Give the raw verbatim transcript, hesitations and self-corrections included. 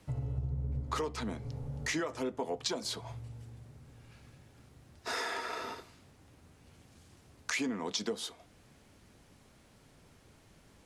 그렇다면 귀와 다를 바가 없지 않소? 귀는 어찌 되었소?